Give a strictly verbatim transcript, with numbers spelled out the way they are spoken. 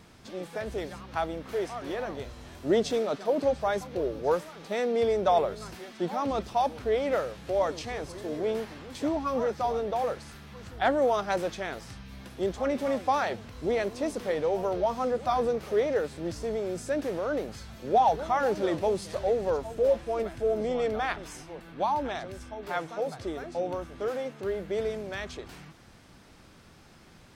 Incentives have increased yet again, reaching a total prize pool worth ten million dollars. Become a top creator for a chance to win two hundred thousand dollars. Everyone has a chance. In twenty twenty-five, we anticipate over one hundred thousand creators receiving incentive earnings, WOW currently boasts over four point four million maps. WOW Maps have hosted over thirty-three billion matches.